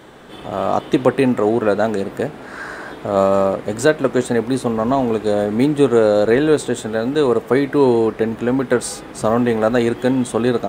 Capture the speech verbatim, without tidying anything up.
அத்திப்பட்டின்ற ஊரில் தாங்க இருக்குது. எக்ஸாக்ட் லொக்கேஷன் எப்படி சொன்னோன்னா உங்களுக்கு மீஞ்சூர் ரயில்வே ஸ்டேஷன்லேருந்து ஒரு ஃபைவ் டு டென் கிலோமீட்டர்ஸ் சரௌண்டிங்கில் தான் இருக்குதுன்னு சொல்லியிருக்காங்க.